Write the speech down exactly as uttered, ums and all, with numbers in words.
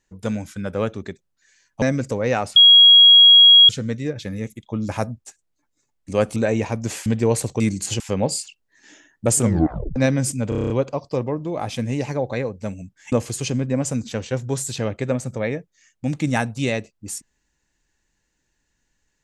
قدامهم في الندوات وكده. نعمل توعيه على السوشيال ميديا عشان هي في ايد كل حد دلوقتي، اي حد في ميديا وسط كل السوشيال في مصر. بس لما نعمل ندوات اكتر برضو عشان هي حاجه واقعيه قدامهم. لو في السوشيال ميديا مثلا شاف شاف بوست شبه كده مثلا توعيه، ممكن يعديه عادي،